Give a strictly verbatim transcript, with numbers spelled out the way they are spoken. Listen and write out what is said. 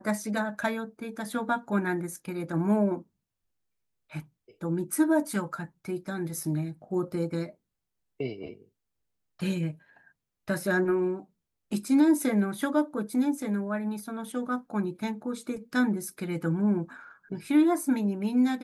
私が通っていた小学校なんですけれども、えっと、ミツバチを飼っていたんですね、校庭で。ええ、で、私、あの、一年生の、小学校一年生の終わりにその小学校に転校していったんですけれども、あの昼休みにみんなで